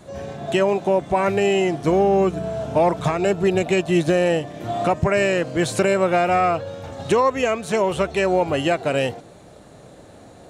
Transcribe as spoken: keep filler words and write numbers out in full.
कि उनको पानी, दूध और खाने पीने की चीज़ें, कपड़े, बिस्तरे वगैरह जो भी हमसे हो सके वो मुहैया करें।